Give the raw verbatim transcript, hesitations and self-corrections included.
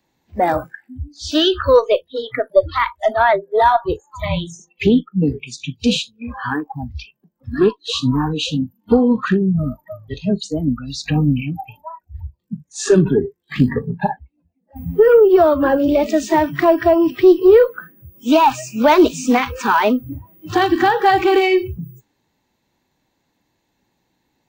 milk. She calls it peak of the pack, and I love its taste. Peak milk is traditionally high quality, rich, nourishing, full cream milk that helps them grow strong and healthy. Simply peak of the pack. Will your mummy let us have cocoa with peak milk? Yes, when it's snack time. Time for cocoa, kiddo.